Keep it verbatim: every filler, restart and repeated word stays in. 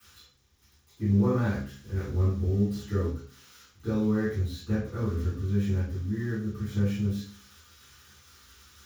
In one act, and at one bold stroke, Delaware can step out of her position at the rear of the procession of